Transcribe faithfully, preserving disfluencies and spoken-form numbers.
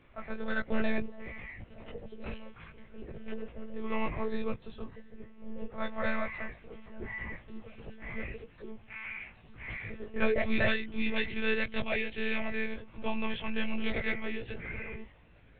দুই ভাই দুই ভাই ছিল, একটা ভাই আছে আমাদের দমদমে সঞ্জয় মন্ডলের কাছে এক ভাই আছে,